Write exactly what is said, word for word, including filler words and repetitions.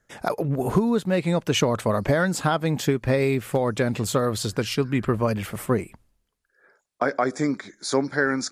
Uh, who is making up the shortfall? Are parents having to pay for dental services that should be provided for free? I, I think some parents